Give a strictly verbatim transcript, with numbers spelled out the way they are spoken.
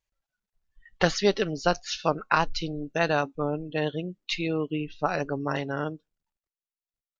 Das wird im Satz von Artin Wedderburn der Ringtheorie verallgemeinert.